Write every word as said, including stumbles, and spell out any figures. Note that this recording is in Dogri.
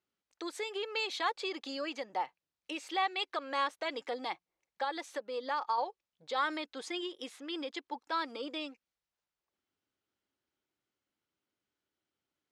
तुसें गी म्हेशा चिर की होई जंदा ऐ? इसलै में कम्मै आस्तै निकलना ऐ! कल्ल सबेल्ला आओ जां में तुसें गी इस म्हीने च भुगतान नेईं देङ।